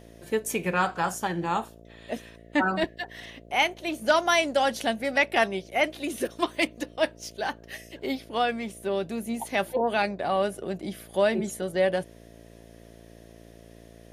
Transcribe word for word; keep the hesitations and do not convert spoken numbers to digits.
vierzig Grad Gas sein darf. ähm, Endlich Sommer in Deutschland. Wir meckern nicht. Endlich Sommer in Deutschland. Ich freue mich so. Du siehst hervorragend aus und ich freue mich so sehr, dass